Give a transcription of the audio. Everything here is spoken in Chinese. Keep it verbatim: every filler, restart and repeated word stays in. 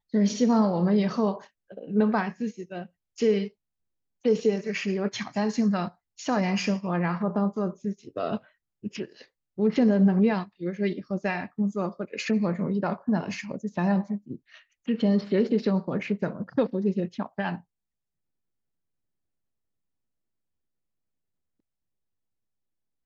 就是希望我们以后呃能把自己的这这些就是有挑战性的校园生活，然后当做自己的这无限的能量。比如说以后在工作或者生活中遇到困难的时候，就想想自己之前学习生活是怎么克服这些挑战的。